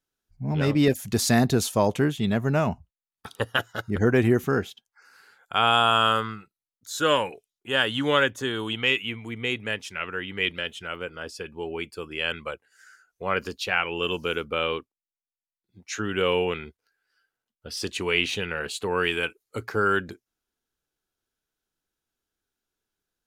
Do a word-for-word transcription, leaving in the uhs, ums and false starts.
Well, no. Maybe if DeSantis falters, you never know. You heard it here first. Um. So yeah, you wanted to. We made you. We made mention of it, or you made mention of it, and I said we'll wait till the end. But wanted to chat a little bit about Trudeau and a situation or a story that occurred